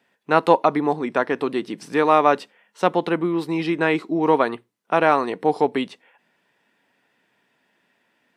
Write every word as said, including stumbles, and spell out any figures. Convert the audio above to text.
Na to, aby mohli takéto deti vzdelávať, sa potrebujú znížiť na ich úroveň a reálne pochopiť,